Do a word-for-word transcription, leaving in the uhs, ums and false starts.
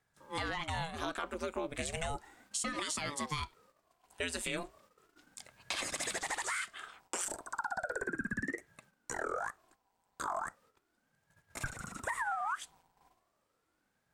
I want a helicopter click roll because you know some of the sounds of that. There's a few.